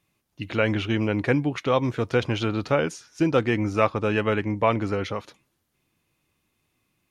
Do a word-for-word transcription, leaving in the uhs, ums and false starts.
Die kleingeschriebenen Kennbuchstaben für technische Details sind dagegen Sache der jeweiligen Bahngesellschaft.